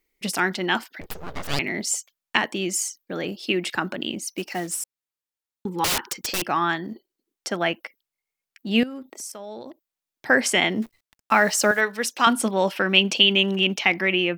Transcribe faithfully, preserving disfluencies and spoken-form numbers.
just aren't enough principal designers at these really huge companies, because a lot to take on to, like, you, the sole person, are sort of responsible for maintaining the integrity of